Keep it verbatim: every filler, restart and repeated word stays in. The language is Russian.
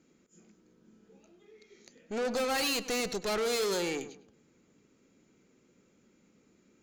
Ну говори ты, тупорылый!